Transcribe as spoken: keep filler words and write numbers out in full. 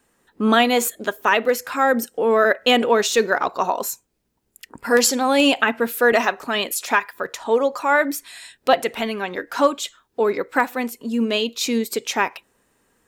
minus the fibrous carbs or and or sugar alcohols. Personally, I prefer to have clients track for total carbs, but depending on your coach or your preference, you may choose to track